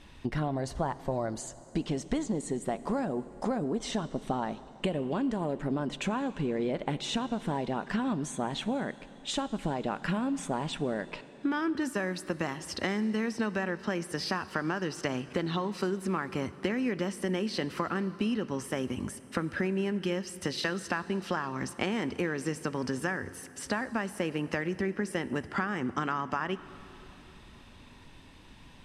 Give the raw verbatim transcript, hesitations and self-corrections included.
commerce platforms, because businesses that grow, grow with Shopify. Get a one dollar per month trial period at shopify.com slash work. Shopify.com slash work. Mom deserves the best, and there's no better place to shop for Mother's Day than Whole Foods Market. They're your destination for unbeatable savings, from premium gifts to show-stopping flowers and irresistible desserts. Start by saving thirty-three percent with Prime on all body